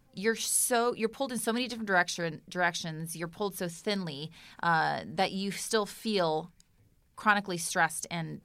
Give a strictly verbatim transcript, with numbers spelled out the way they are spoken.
you're so you're pulled in so many different direction directions. You're pulled so thinly uh, that you still feel chronically stressed and